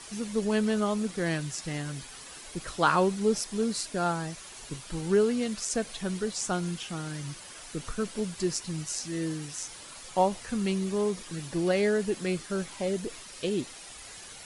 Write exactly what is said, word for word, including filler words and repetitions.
of the women on the grandstand, the cloudless blue sky, the brilliant September sunshine, the purple distances, all commingled in a glare that made her head ache.